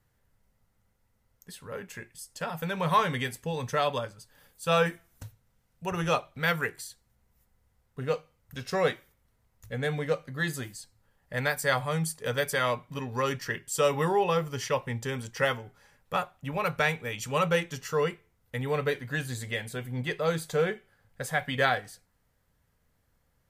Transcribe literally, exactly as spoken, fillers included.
This road trip is tough. And then we're home against Portland Trailblazers. So, what do we got? Mavericks. We got Detroit. And then we got the Grizzlies. And that's our home. St- uh, that's our little road trip. So, we're all over the shop in terms of travel. But you want to bank these. You want to beat Detroit. And you want to beat the Grizzlies again. So, if you can get those two, that's happy days.